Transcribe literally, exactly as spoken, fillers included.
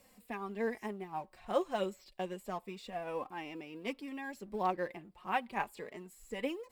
founder and now co-host of The Selfie Show. I am a N I C U nurse, blogger, and podcaster, and sitting